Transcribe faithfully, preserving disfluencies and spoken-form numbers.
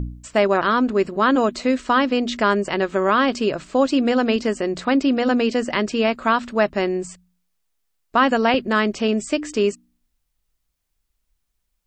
They were armed with one or two five-inch guns and a variety of forty millimeter and twenty millimeter anti-aircraft weapons. By the late nineteen sixties,